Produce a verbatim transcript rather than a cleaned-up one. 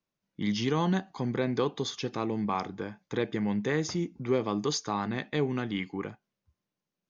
Il girone comprende otto società lombarde, tre piemontesi, due valdostane e una ligure.